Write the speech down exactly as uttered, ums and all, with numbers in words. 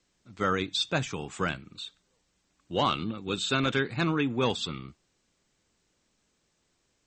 very special friends. One was Senator Henry Wilson.